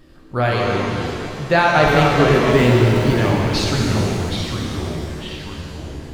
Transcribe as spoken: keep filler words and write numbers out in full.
right? That I think would have been, you know, extremely